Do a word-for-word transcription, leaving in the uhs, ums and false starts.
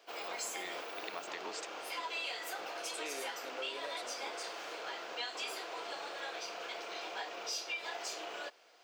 pues, el que más te guste. Sí,